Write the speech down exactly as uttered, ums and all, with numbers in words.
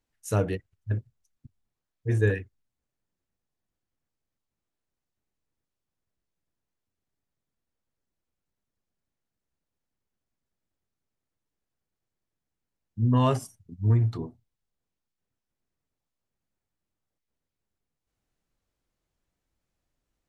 sabe? Pois é. Nossa, muito.